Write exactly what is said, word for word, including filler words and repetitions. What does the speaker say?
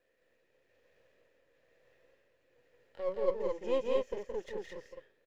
Алло, здесь, здесь, я соскучился.